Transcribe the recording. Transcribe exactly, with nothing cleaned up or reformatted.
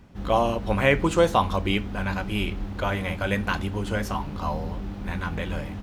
ก็ผมให้ผู้ช่วยสองเขาบีฟแล้วนะครับพี่ก็ยังไงก็เล่นตามที่ผู้ช่วยสองเขาแนะนำได้เลย